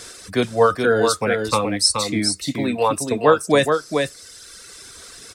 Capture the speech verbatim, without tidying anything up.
good workers, good workers when it comes, when it comes to people he wants to work, wants with. To work with.